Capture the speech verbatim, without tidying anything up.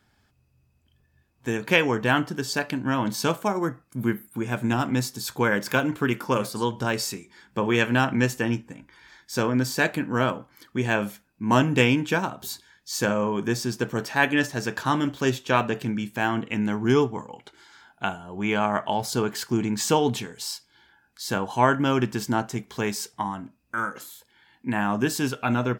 The, okay, we're down to the second row, and so far we're, we've, we have not missed a square. It's gotten pretty close, a little dicey, but we have not missed anything. So in the second row, we have mundane jobs. So this is the protagonist has a commonplace job that can be found in the real world. Uh, we are also excluding soldiers. So hard mode, it does not take place on Earth. Now, this is another